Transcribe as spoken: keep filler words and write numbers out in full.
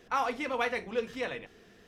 เอ้าไอ้เหี้ยมาไว้ใจกูเรื่องเหี้ยอะไรเนี่ย